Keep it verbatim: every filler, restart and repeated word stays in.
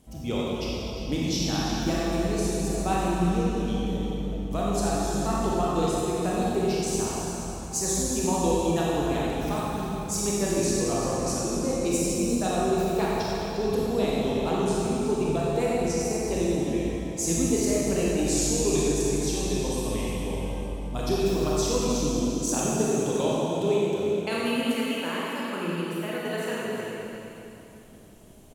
Antibiotici, medicinali che hanno permesso di salvare milioni di vite vanno usati soltanto quando è strettamente necessario. Se assunti in modo inappropriato, infatti, si mette a rischio la propria salute e si limita la loro efficacia, contribuendo allo sviluppo di batteri resistenti alle cure. Seguite sempre e solo le prescrizioni del vostro medico. Maggiori informazioni su salute punto gov punto it. È un'iniziativa con il Ministero della Salute.